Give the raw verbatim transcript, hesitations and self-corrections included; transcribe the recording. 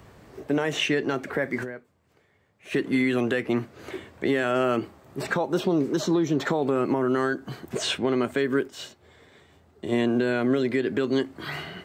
The nice shit, not the crappy crap. Shit you use on decking. But yeah, uh, it's called, this one, this illusion's called uh, Modern Art. It's one of my favorites. And uh, I'm really good at building it.